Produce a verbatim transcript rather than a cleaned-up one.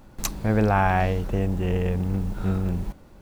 ไม่เป็นไรเย็นๆ